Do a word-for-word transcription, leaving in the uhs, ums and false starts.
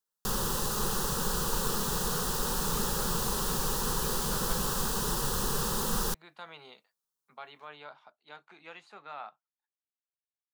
ためにバリバリややくやる人が